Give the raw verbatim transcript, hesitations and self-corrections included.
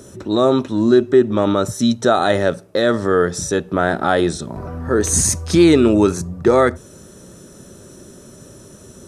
plump, lipid mamacita I have ever set my eyes on. Her skin was dark